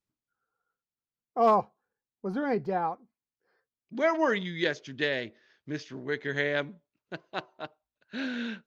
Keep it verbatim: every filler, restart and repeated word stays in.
Oh, was there any doubt? Where were you yesterday, Mister Wickerham?